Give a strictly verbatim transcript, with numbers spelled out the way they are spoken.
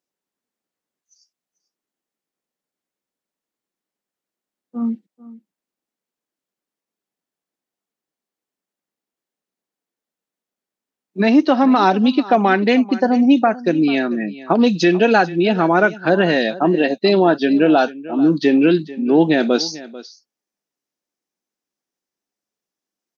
हुँ, हुँ। नहीं तो हम नहीं तो आर्मी हम के आर्मी के कमांडेंट की तरह कमांडेंट नहीं की बात तरह नहीं करनी है बात हमें। करनी है हम हमें। एक हम जनरल एक आदमी है, जनरल हमारा आदमी है, घर हमारा है, घर हम है, रहते हैं हम वहाँ रहते हैं जनरल वहाँ आद, जनरल हम लोग आदमी, हम जनरल लोग जनरल लोग हैं बस। लोग हैं बस।